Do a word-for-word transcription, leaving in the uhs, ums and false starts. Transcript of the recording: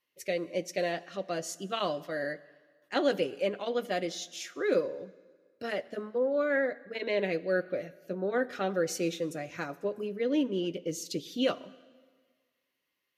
it's going, it's going to help us evolve or elevate. And all of that is true. But the more women I work with, the more conversations I have, what we really need is to heal.